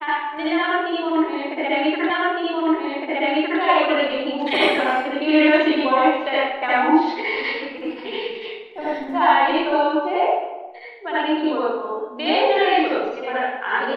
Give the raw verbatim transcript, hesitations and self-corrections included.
তাহলে আমার কি মনে হয় এটা লিখতে আমার কি মনে হয় এটা লিখতে ট্রাই করে দেখি কিউরিওসিটি বয়সটা কেমন তাই তো হচ্ছে মানে কি বলবো বেশ চলছে মানে আগে